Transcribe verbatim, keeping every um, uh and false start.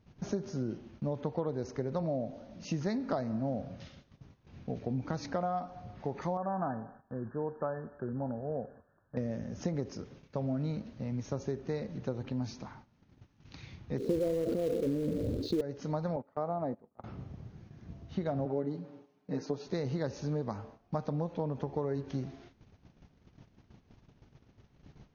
節のところですけれども、自然界のこう昔からこう変わらない状態というものを、えー、先月ともに見させていただきました。世代が変わっても地はいつまでも変わらないとか、日が昇り、そして日が沈めばまた元のところへ行き、